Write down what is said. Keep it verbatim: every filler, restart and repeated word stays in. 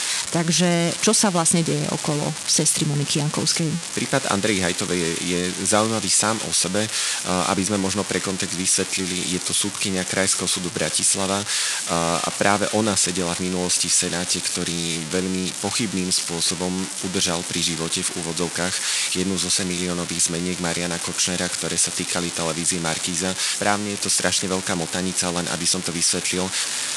Takže čo sa vlastne deje okolo sestry Moniky Jankovskej? Prípad Andreji Hajtovej je, je zaujímavý sám o sebe, aby sme možno pre kontext vysvetlili, je to súdkyňa Krajského súdu Bratislava a práve ona sedela v minulosti v Senáte, ktorý veľmi pochybným spôsobom udržal pri živote v úvodzovkách jednu z osem miliónových zmeniek Mariana Kočnera, ktoré sa týkali televízie Markíza. Právne je to strašne veľká motanica, len aby som to vysvetlil.